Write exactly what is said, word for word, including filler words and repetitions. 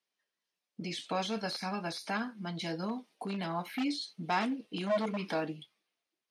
Disposa de sala d'estar, menjador, cuina office, bany i un dormitori.